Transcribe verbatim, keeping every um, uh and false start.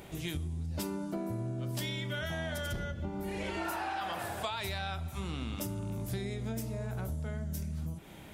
youth. A fever, fever. I'm a fire, mm. Fever, yeah, I burn.